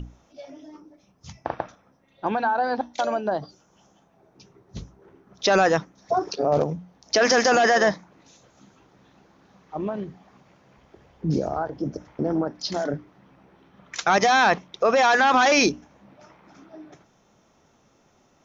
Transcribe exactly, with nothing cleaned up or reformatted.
अमन आ रहा है, मेरे बंदा है। चल आजा, चल चल चल आजा आजा। अमन यार कितने मच्छर। आजा, ओबे आना भाई।